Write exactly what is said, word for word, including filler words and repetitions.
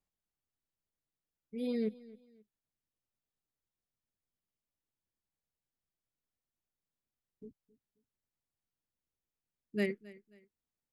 嗯。对。